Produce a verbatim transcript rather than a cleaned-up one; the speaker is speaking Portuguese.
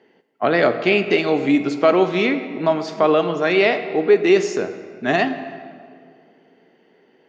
Olha aí, ó, quem tem ouvidos para ouvir, nós falamos aí é obedeça, né?